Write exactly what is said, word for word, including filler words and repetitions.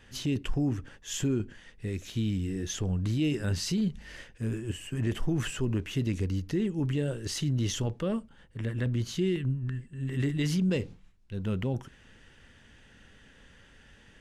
qui trouve ceux qui sont liés ainsi, euh, les trouve sur le pied d'égalité, ou bien s'ils n'y sont pas, l'amitié les, les y met. Donc